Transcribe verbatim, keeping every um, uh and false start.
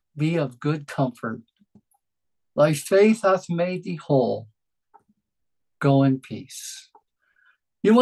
be of good comfort. Thy faith hath made thee whole. Go in peace.